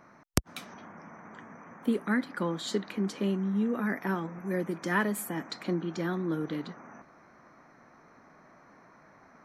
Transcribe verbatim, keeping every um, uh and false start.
The article should contain U R L where the dataset can be downloaded.